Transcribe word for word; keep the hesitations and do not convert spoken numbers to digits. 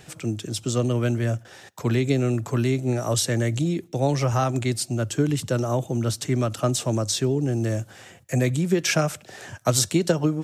Und insbesondere wenn wir Kolleginnen und Kollegen aus der Energiebranche haben, geht es natürlich dann auch um das Thema Transformation in der Energiewirtschaft. Also es geht darüber,